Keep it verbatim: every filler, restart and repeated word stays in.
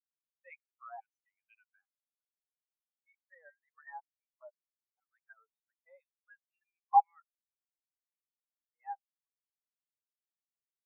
Thanks for asking, and then I'm back. To be fair, they were asking questions. Kind of like I was just like, hey, who lives in Mars? They asked